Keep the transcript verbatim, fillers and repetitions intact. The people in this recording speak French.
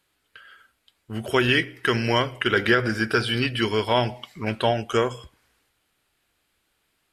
Vous croyez, comme moi, que la guerre des États-Unis durera longtemps encore?